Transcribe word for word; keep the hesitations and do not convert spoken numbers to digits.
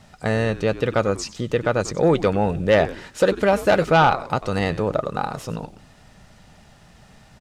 えーと、やってる方たち、聞いてる方たちが多いと思うんで、それプラスアルファ、あとね、どうだろうな、その、